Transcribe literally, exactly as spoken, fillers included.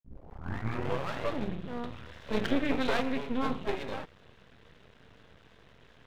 Ja, der Kügel will eigentlich nur